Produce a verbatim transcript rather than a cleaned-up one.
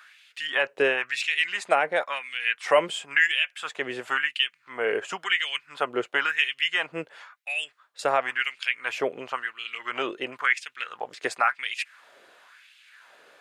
Fordi at øh, vi skal endelig snakke om øh, Trumps nye app, så skal vi selvfølgelig igennem øh, Superliga-runden, som blev spillet her i weekenden, og så har vi nyt omkring Nationen, som jo er blevet lukket ned inde på Ekstrabladet, hvor vi skal snakke med